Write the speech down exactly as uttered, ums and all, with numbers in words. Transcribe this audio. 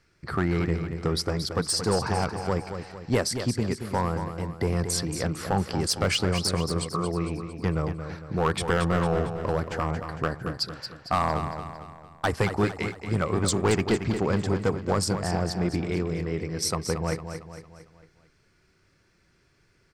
creating those things, but still have, like, yes, keeping it fun and dancey and funky, especially on some of those early, you know, more experimental electronic records. Um, I think, we, it, you know, it was a way to get people into it that wasn't as maybe alienating as something like